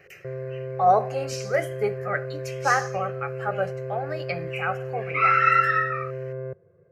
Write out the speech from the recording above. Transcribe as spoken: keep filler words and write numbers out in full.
All games listed for each platform are published only in South Korea.